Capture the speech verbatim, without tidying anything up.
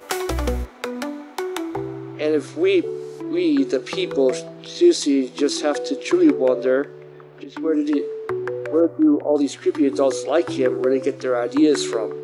And if we, we, the people, seriously just have to truly wonder, just where did it, where do all these creepy adults like him, where they get their ideas from?